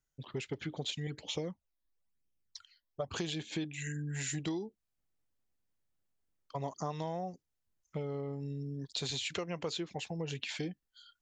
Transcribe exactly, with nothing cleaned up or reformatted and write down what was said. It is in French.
Donc, euh, je peux plus continuer pour ça. Après, j'ai fait du judo pendant un an. Euh, ça s'est super bien passé, franchement, moi j'ai kiffé.